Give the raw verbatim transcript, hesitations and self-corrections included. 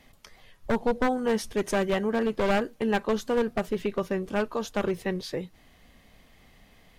Ocupa una estrecha llanura litoral en la costa del Pacífico central costarricense.